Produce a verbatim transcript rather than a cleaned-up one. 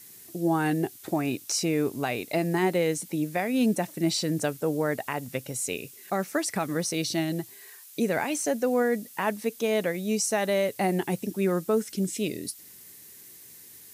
one point to light, and that is the varying definitions of the word advocacy. Our first conversation, either I said the word advocate or you said it, and I think we were both confused.